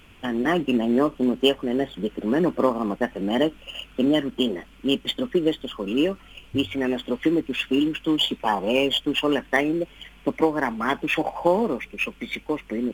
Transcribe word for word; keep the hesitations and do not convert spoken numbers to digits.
ανάγκη να νιώθουν ότι έχουν ένα συγκεκριμένο πρόγραμμα κάθε μέρα και μια ρουτίνα. Η επιστροφή δε στο σχολείο, η συναναστροφή με τους φίλους τους, οι παρέες τους, όλα αυτά είναι το πρόγραμμά τους, ο χώρος τους, ο φυσικός που είναι